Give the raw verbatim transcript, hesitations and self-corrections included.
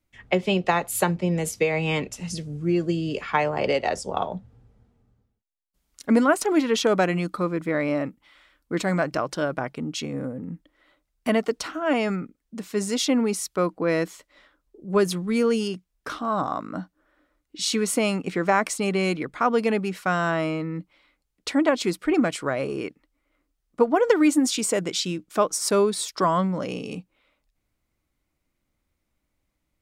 I think that's something this variant has really highlighted as well. I mean, last time we did a show about a new COVID variant, we were talking about Delta back in June. And at the time, the physician we spoke with was really calm. She was saying, if you're vaccinated, you're probably going to be fine. Turned out she was pretty much right. But one of the reasons she said that she felt so strongly